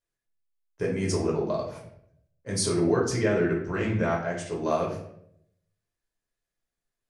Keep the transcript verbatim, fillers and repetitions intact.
that needs a little love. And so to work together to bring that extra love